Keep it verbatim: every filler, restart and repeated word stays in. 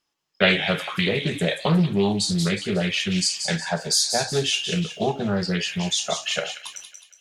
They have created their own rules and regulations and have established an organizational structure.